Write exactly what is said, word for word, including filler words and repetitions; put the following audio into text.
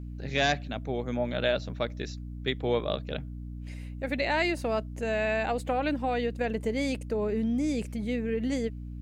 räkna på hur många det är som faktiskt blir påverkade. Ja, för det är ju så att eh, Australien har ju ett väldigt rikt och unikt djurliv.